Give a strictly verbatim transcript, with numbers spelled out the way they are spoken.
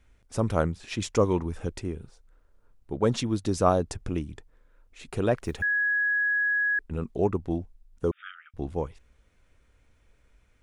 Sometimes she struggled with her tears, but when she was desired to plead, she collected her in an audible, though variable voice.